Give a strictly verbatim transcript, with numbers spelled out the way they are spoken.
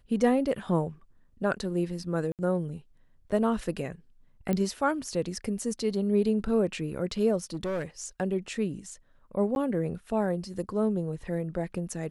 He dined at home, not to leave his mother lonely, then off again, and his farm studies consisted in reading poetry or tales to Doris under trees, or wandering far into the gloaming with her in Brackenside